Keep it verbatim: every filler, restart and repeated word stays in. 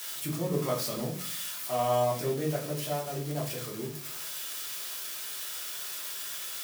ťuknout do klaxonu a troubit takhle třeba na lidi na přechodu.